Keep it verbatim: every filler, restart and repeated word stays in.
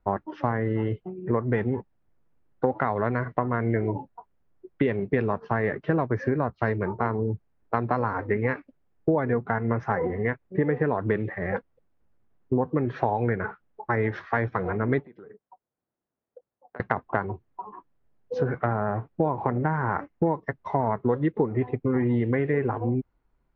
หลอดไฟรถเบนซ์ตัวเก่าแล้วนะประมาณหนึ่งเปลี่ยนเปลี่ยนหลอดไฟอ่ะแค่เราไปซื้อหลอดไฟเหมือนตามตามตลาดอย่างเงี้ยขั้วเดียวกันมาใส่อย่างเงี้ยที่ไม่ใช่หลอดเบนซ์แท้รถมันฟ้องเลยนะไฟไฟฝั่งนั้นนะไม่ติดเลยแต่กลับกันเอ่อพวก Honda พวก Accord รถญี่ปุ่นที่เทคโนโลยีไม่ได้ล้